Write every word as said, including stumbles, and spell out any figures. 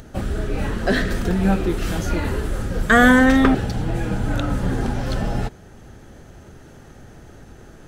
Then you have to cancel it. Um.